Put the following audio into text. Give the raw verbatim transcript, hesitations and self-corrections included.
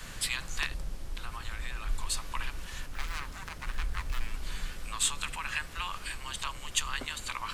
siente la mayoría de las cosas. Por ejemplo, nosotros, por ejemplo, hemos estado muchos años trabajando